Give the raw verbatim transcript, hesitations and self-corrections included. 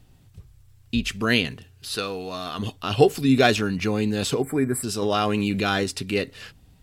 each brand. So uh, I'm, hopefully you guys are enjoying this. Hopefully this is allowing you guys to get